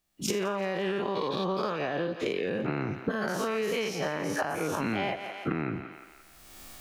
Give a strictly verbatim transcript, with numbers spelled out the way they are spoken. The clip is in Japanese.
自分がやれることをやるっていう、うん、なんかそういう精神が何かあるので、うんうん